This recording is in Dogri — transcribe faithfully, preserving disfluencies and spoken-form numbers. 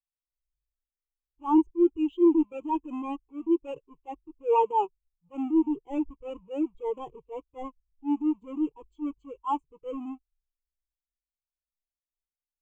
ट्रांसपोर्टेशन की वजह कन्नै कोहदे पर इफेक्ट पवा दा, बंदे की हेल्थ पर बहुत ज़्यादा इफेक्ट है, क्योंकि जेह्ड़े अच्छे अच्छे हॉस्पिटल ने